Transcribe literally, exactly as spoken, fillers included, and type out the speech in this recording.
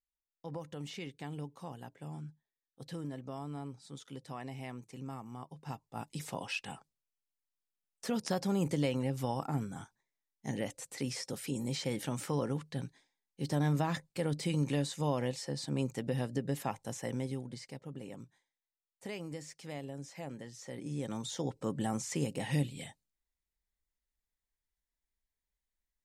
Och bortom kyrkan låg Karlaplan och tunnelbanan som skulle ta henne hem till mamma och pappa i Farsta. Trots att hon inte längre var Anna, en rätt trist och finnig tjej från förorten, utan en vacker och tyngdlös varelse som inte behövde befatta sig med jordiska problem, trängdes kvällens händelser igenom såpbubblans sega hölje.